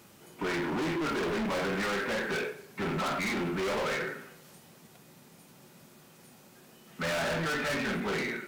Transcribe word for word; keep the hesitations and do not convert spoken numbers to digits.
Please leave the building by the nearest exit. Do not use the elevators. May I have your attention, please?